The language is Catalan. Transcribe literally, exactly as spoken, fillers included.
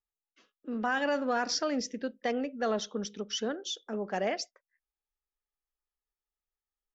Va graduar-se a l'Institut Tècnic de les Construccions, a Bucarest.